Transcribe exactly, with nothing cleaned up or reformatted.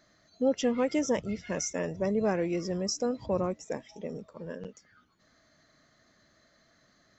مورچه‌ها که ضعیف هستند ولی برای زمستان خوراک ذخیره می‌کنند.